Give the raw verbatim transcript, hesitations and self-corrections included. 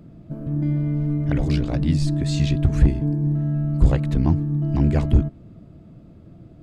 Alors je réalise que si j'ai tout fait correctement, n'en garde